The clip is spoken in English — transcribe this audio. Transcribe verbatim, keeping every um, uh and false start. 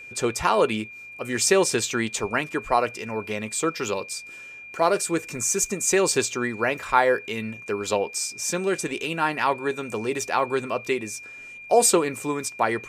the totality of your sales history to rank your product in organic search results. Products with consistent sales history rank higher in the results. Similar to the A nine algorithm, the latest algorithm update is also influenced by your